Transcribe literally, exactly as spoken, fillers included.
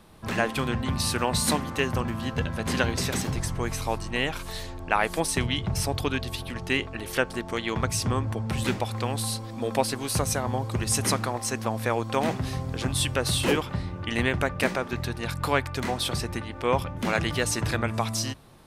L'avion de Link se lance sans vitesse dans le vide, va-t-il réussir cet exploit extraordinaire? La réponse est oui, sans trop de difficultés, les flaps déployés au maximum pour plus de portance. Bon, pensez-vous sincèrement que le sept cent quarante-sept va en faire autant? Je ne suis pas sûr, il n'est même pas capable de tenir correctement sur cet héliport. Bon là les gars, c'est très mal parti.